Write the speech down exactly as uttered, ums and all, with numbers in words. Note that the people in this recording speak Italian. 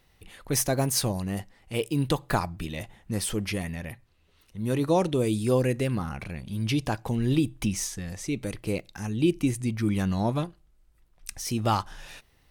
Questa canzone è intoccabile nel suo genere. Il mio ricordo è Llore de Mar, in gita con Littis, sì, perché a Littis di Giulianova si va